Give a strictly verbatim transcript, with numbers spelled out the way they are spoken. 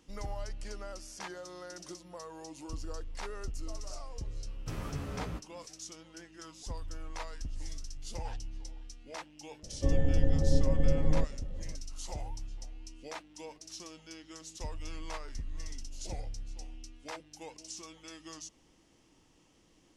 No, I cannot see a lame cause my Rolls Royce got curtains. Woke up to niggas talking like he talk. Woke up to niggas sounding like he talk. Woke up to niggas talking like he talk. Woke up to niggas.